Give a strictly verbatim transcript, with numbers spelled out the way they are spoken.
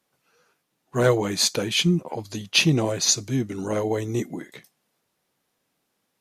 Railway station of the Chennai Suburban Railway network.